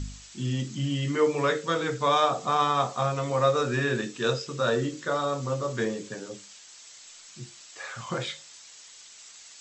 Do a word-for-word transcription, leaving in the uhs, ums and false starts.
E, e meu moleque vai levar a, a namorada dele, que essa daí, cara, manda bem, entendeu? Então, acho